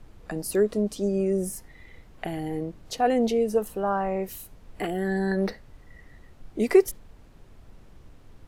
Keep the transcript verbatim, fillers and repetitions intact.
uncertainties and challenges of life, and you could